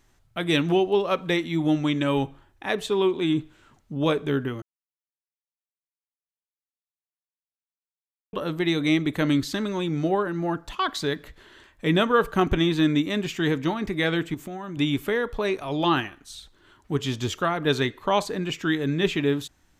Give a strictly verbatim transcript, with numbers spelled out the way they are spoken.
Again, we'll, we'll update you when we know absolutely what they're doing. A video game becoming seemingly more and more toxic, a number of companies in the industry have joined together to form the Fair Play Alliance, which is described as a cross-industry initiative